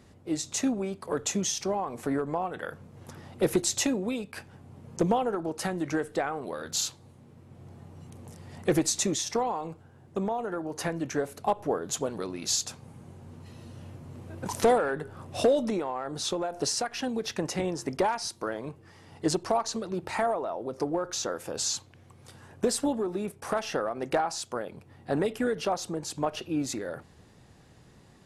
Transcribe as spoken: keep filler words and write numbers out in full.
is too weak or too strong for your monitor. If it's too weak, the monitor will tend to drift downwards. If it's too strong, the monitor will tend to drift upwards when released. Third, hold the arm so that the section which contains the gas spring is approximately parallel with the work surface. This will relieve pressure on the gas spring and make your adjustments much easier.